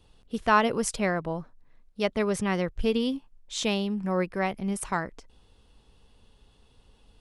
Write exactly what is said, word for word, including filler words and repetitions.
He thought it was terrible, yet there was neither pity, shame, nor regret in his heart.